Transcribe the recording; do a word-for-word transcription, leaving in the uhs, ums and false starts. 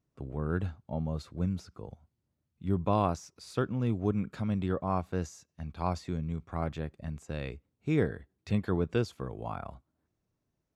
the word almost whimsical. Your boss certainly wouldn't come into your office and toss you a new project and say, "Here, tinker with this for a while."